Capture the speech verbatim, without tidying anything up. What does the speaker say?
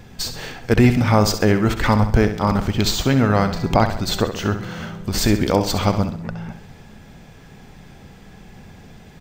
It even has a roof canopy, and if we just swing around to the back of the structure, we'll see we also have an